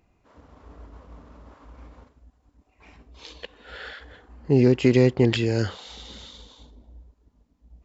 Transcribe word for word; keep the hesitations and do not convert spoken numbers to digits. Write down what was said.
ее терять нельзя